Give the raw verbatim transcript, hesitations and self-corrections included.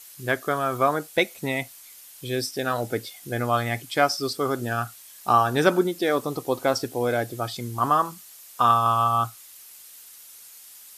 Ďakujeme veľmi pekne, že ste nám opäť venovali nejaký čas zo svojho dňa. A nezabudnite o tomto podcaste povedať vašim mamám a